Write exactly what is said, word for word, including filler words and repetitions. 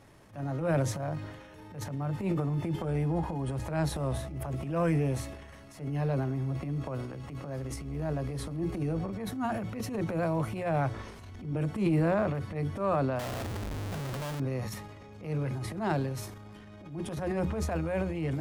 tan adversa de San Martín, con un tipo de dibujo cuyos trazos infantiloides señalan al mismo tiempo el, el tipo de agresividad a la que es sometido, porque es una especie de pedagogía invertida respecto a, la, a los grandes héroes nacionales. Muchos años después, Alberdi, en